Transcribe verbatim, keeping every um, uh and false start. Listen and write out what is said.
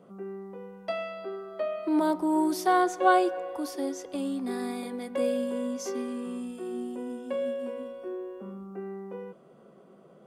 Magusas vaikuses ei näe me teisi.